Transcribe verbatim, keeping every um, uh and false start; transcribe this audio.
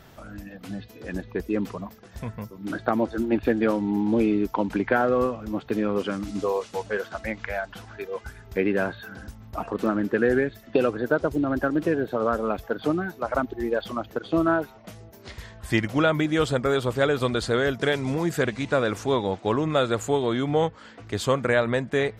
en este, en este tiempo, ¿no? Uh-huh. Estamos en un incendio muy complicado, hemos tenido dos, dos bomberos también que han sufrido heridas afortunadamente leves. De lo que se trata fundamentalmente es de salvar a las personas, la gran prioridad son las personas. Circulan vídeos en redes sociales donde se ve el tren muy cerquita del fuego, columnas de fuego y humo que son realmente